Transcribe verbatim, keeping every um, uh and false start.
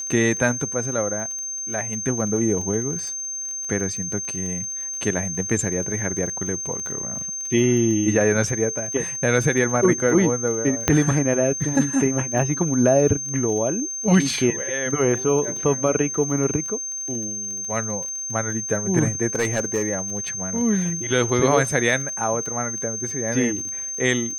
que tanto pasa la hora la gente jugando videojuegos, pero siento que, que la gente empezaría a tryhardear culo de poco, weón. Y ya Sí. yo no sería tan, que- ya no sería el más Uy, rico del uy, mundo, te, weón. te lo imaginarás, te, te imaginas así como un ladder global Uy, y que weón, dependiendo de eso pucha, sos más weón. rico o menos rico. Uh, mano, mano, literalmente la Uy, gente tryhardearía mucho, mano. Y uy, los juegos sería, avanzarían a otro, mano, literalmente serían el, sí, el,